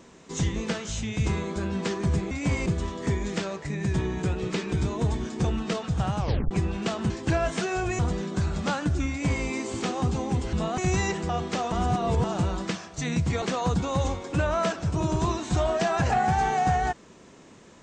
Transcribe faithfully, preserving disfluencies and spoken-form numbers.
지난 시간들이 그저 그런 일로 덤덤하긴 맘 가슴이 가만히 있어도 많이 아파와 찢겨져도 난 웃어야 해.